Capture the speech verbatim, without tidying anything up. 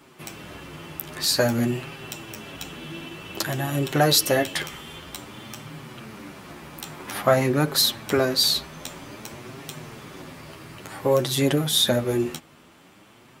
seven, and it implies that five x plus four hundred seven